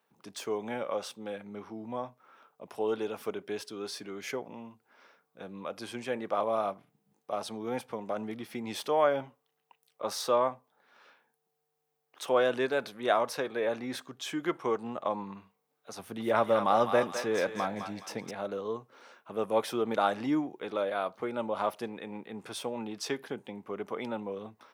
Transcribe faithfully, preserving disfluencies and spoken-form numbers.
det tunge, også med, med humor, og prøvede lidt at få det bedste ud af situationen. Um, og det synes jeg egentlig bare var, bare som udgangspunkt, bare en virkelig fin historie. Og så tror jeg lidt, at vi aftalte, at jeg lige skulle tygge på den, om, altså fordi jeg har været jeg meget, meget vant til, at mange af de ting, jeg har lavet, har været vokset ud af mit eget liv, eller jeg har på en eller anden måde haft en, en, en personlig tilknytning på det på en eller anden måde.